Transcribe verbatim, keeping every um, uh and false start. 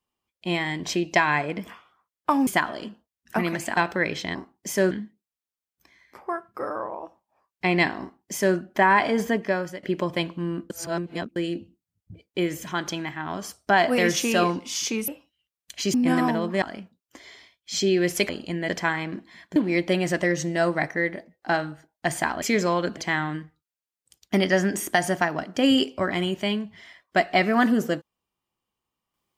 and she died. Oh, Sally. Her okay. name was Operation. So, poor girl. I know. So that is the ghost that people think is haunting the house, but Wait, there's she, so she's she's no. in the middle of the alley. She was sick in the time. The weird thing is that there's no record of a Sally. Six years old at the town, and it doesn't specify what date or anything. But everyone who's lived